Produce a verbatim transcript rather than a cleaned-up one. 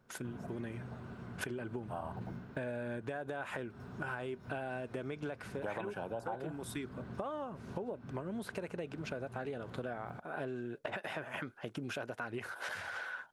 في الاغنيه في الالبوم. اه, آه ده ده حلو، هيبقى دامج لك في حلو مشاهدات عاليه الموسيقى. اه هو مروان موسى كده كده هيجيب مشاهدات عاليه، لو طلع ال... هيجيب مشاهدات عاليه